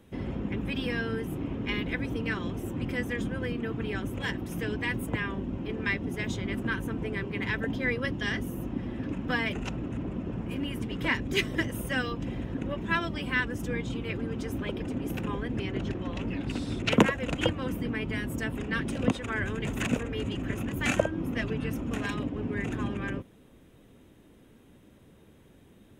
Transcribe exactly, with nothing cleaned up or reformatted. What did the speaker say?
and videos and everything else, because there's really nobody else left. So that's now in my possession. It's not something I'm going to ever carry with us, but it needs to be kept. So we'll probably have a storage unit. We would just like it to be small and manageable, yes, and have it be mostly my dad's stuff and not too much of our own, except for maybe Christmas items that we just pull out when we're in Colorado.